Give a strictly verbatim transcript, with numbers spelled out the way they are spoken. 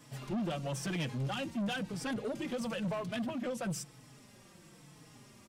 Cooldown was sitting at ninety-nine percent, all because of environmental kills and